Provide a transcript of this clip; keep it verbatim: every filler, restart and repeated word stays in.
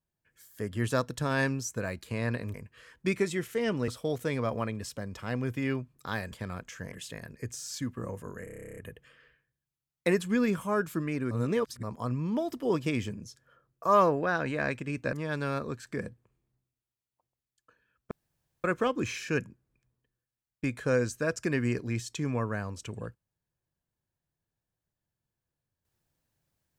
Figures out the times that I can and because your family's whole thing about wanting to spend time with you, I cannot tra understand. It's super overrated. And it's really hard for me to and then they on multiple occasions. "Oh, wow, yeah, I could eat that. Yeah, no, that looks good." But I probably shouldn't because that's gonna be at least two more rounds to work.